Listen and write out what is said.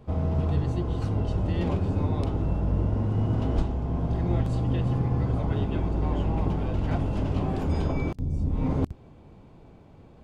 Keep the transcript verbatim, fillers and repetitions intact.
des D V C qui sont excités en disant euh, montrez-nous un justificatif comme quoi vous envoyez bien votre argent à la C A F.